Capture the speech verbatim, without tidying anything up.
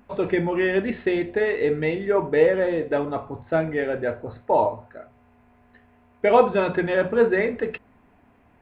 Piuttosto che morire di sete è meglio bere da una pozzanghera di acqua sporca. Però bisogna tenere presente che